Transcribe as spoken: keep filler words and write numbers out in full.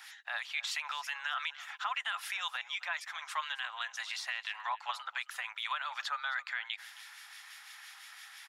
uh, huge singles in that. I mean, how did that feel then? You guys coming from the Netherlands, as you said, and rock wasn't the big thing, but you went over to America and you...